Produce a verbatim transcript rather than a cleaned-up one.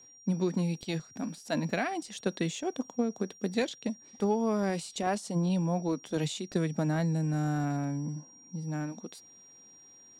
не будет никаких там социальных гарантий, что-то еще такое, какой-то поддержки, то сейчас они могут рассчитывать банально на, не знаю, на какую-то